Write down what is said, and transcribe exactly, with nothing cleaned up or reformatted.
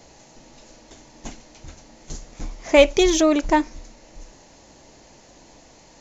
happy жулька